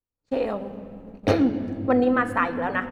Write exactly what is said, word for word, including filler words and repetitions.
เชล วันนี้มาสายอีกแล้วนะ